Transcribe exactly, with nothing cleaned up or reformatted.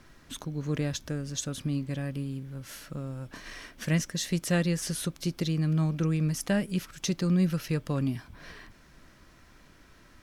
рускоговоряща, защото сме играли в а, Френска Швейцария с субтитри на много други места и включително и в Япония.